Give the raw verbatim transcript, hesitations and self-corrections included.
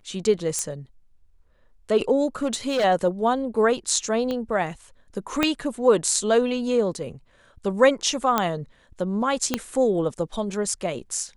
She did listen. They all could hear the one great straining breath, the creak of wood slowly yielding, the wrench of iron, the mighty fall of the ponderous gates.